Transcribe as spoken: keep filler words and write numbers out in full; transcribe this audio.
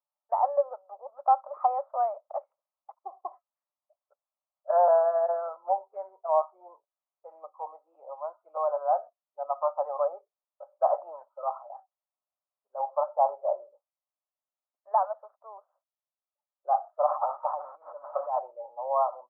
نقلل الضغوط بتاعة الحياة شوية. آه ممكن هو في فيلم كوميدي رومانسي اللي هو لا لا لاند ده انا اتفرجت عليه قريب، بس ده قديم الصراحة يعني، لو اتفرجت عليه تقريبا. لا ما شفتوش. لا الصراحة انصحك جدا تتفرج عليه لان هو